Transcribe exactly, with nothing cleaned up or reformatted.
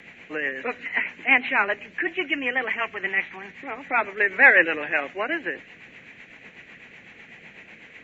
Liz. Look, Aunt Charlotte, could you give me a little help with the next one? Well, probably very little help. What is it?